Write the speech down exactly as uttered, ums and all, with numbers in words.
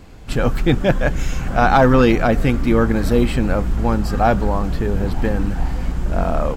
Joking. I really, I think the organization of ones that I belong to has been uh,